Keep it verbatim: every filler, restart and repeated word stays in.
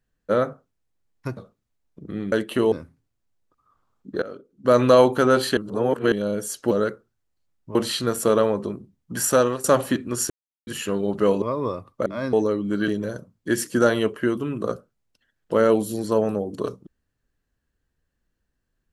Ha? Hmm, Belki o. Evet. Ya, ben daha o kadar şey yapmadım ama ben ya spor olarak spor işine saramadım. Bir sararsam fitness düşünüyorum o bir olay. Valla. Ben Aynen. olabilir yine. Eskiden yapıyordum da bayağı uzun zaman oldu.